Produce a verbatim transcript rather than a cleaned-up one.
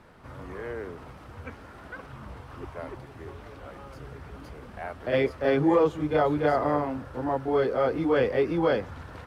Yeah. We got to get like to, to Athens. Hey, hey, who else we got? We got um, from my boy uh, E-Way. Hey, E-Way.